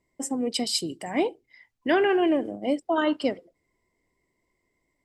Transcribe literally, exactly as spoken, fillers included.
esa muchachita, ¿eh? No, no, no, no, no, eso hay que ver.